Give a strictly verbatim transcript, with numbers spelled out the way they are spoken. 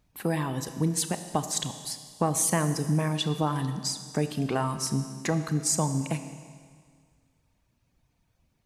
For hours at windswept bus stops, while sounds of marital violence, breaking glass and drunken song echoed.